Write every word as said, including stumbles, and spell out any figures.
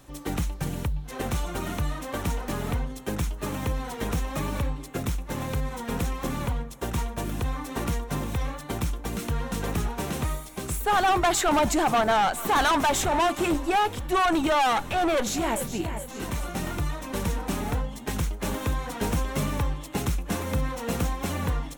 سلام به شما جوانا، سلام به شما که یک دنیا انرژی هستید.